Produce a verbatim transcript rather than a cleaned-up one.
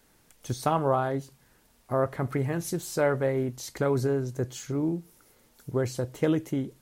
To summarize, our comprehensive survey discloses the true versatility